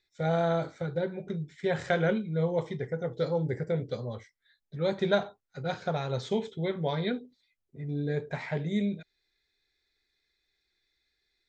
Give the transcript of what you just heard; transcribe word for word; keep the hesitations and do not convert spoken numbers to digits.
ف... فده ممكن فيها خلل، اللي هو في دكاتره بتقرا ودكاتره ما بتقراش. دلوقتي لا، ادخل على سوفت وير معين التحاليل